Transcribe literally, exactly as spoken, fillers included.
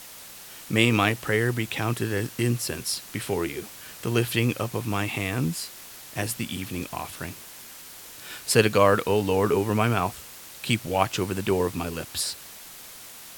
May my prayer be counted as incense before you, the lifting up of my hands as the evening offering. Set a guard, O Lord, over my mouth. Keep watch over the door of my lips.